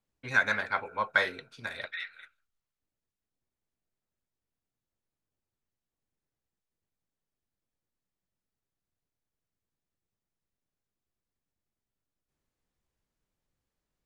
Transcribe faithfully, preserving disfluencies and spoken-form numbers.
มีถามได้ไหมครับผมว่าไปที่ไหนอะ